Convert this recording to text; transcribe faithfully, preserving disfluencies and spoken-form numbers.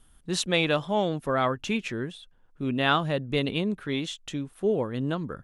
This made a home for our teachers, who now had been increased to four in number.